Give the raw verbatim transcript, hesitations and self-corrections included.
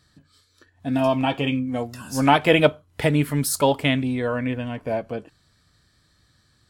And no, I'm not getting, no, we're not getting a penny from Skull Candy or anything like that, but